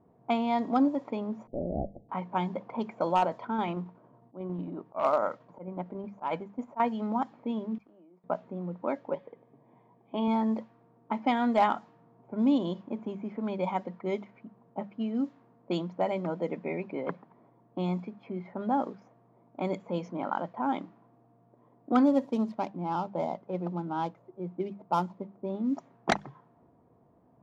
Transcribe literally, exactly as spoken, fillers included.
And one of the things that I find that takes a lot of time when you are setting up a new site is deciding what theme to use, what theme would work with it. And I found out, for me, it's easy for me to have a good, a few themes that I know that are very good, and to choose from those. And it saves me a lot of time. One of the things right now that everyone likes is the responsive themes.